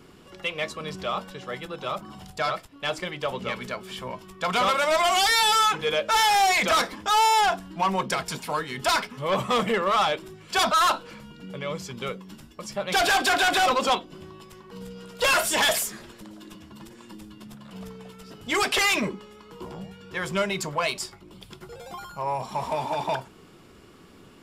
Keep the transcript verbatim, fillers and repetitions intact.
I think next one is duck, just regular duck. Duck. duck. Now it's gonna be double duck. Yeah, we duck for sure. Double duck, double duck, double duck, double duck! You did it. Hey, duck! duck. Ah! One more duck to throw you. Duck! Oh, you're right. Jump! Ah! I know I didn't do it. What's happening? Jump, jump, jump, jump, jump! Double jump! Yes! Yes! You are king! There is no need to wait. Oh, ho, ho, ho, ho.